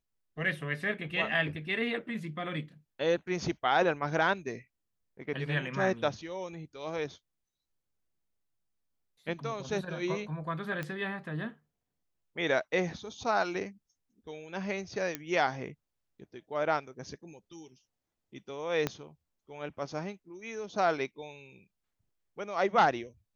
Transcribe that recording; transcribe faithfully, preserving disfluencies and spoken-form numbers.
Por eso, ese es el que quiere, al que quiere ir al principal ahorita. El principal, el más grande, el que el tiene muchas estaciones y todo eso. Sí, Entonces ¿cómo estoy... ¿Cómo cuánto sale ese viaje hasta allá? Mira, eso sale con una agencia de viaje que estoy cuadrando, que hace como tours y todo eso. Con el pasaje incluido sale con... Bueno, hay varios.